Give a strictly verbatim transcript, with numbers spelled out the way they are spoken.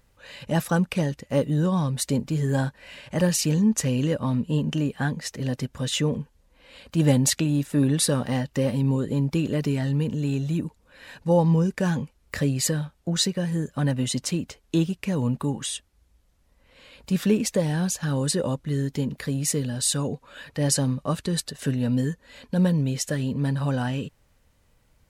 er fremkaldt af ydre omstændigheder, er der sjældent tale om egentlig angst eller depression. De vanskelige følelser er derimod en del af det almindelige liv, hvor modgang, kriser, usikkerhed og nervøsitet ikke kan undgås. De fleste af os har også oplevet den krise eller sorg, der som oftest følger med, når man mister en, man holder af.